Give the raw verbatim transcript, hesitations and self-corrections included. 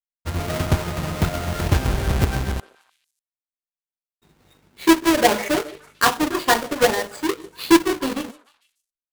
সুপ্রিয় দর্শক, আপনাদের স্বাগত জানাচ্ছি শিখো টিভি